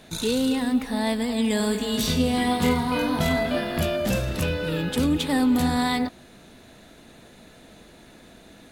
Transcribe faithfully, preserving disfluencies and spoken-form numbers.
别样开温柔的笑，眼中盛满